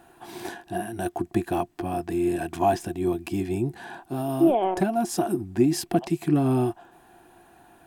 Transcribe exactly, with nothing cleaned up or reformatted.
and I could pick up uh, the advice that you are giving. Uh, yeah. Tell us uh, this particular